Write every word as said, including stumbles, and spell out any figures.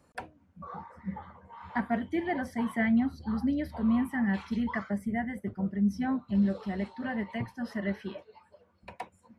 A partir de los seis años, los niños comienzan a adquirir capacidades de comprensión en lo que a lectura de texto se refiere.